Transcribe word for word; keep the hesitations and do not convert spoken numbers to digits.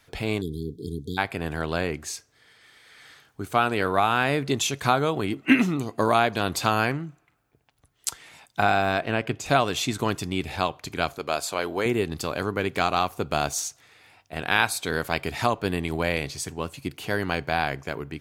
pain in her, in her back and in her legs. We finally arrived in Chicago. We arrived on time. Uh, and I could tell that she's going to need help to get off the bus. So I waited until everybody got off the bus and asked her if I could help in any way. And she said, well, if you could carry my bag, that would be